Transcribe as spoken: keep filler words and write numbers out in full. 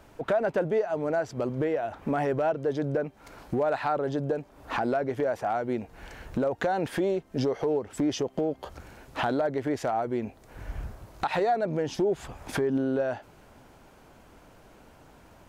وكانت البيئة مناسبة، البيئة ما هي باردة جدا ولا حارة جدا، حنلاقي فيها ثعابين. لو كان في جحور في شقوق حنلاقي فيه ثعابين. احيانا بنشوف في